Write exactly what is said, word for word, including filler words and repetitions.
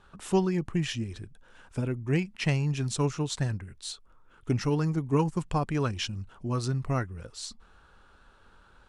but fully appreciated that a great change in social standards, controlling the growth of population, was in progress.